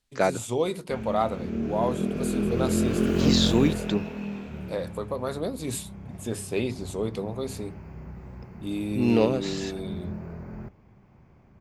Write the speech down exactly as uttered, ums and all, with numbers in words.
Cada. dezoito temporadas, velho. O auge, tipo assim, foi na sexta, então dez. dezoito? É, foi pra mais ou menos isso. dezesseis, dezoito, alguma coisa assim. Nossa. E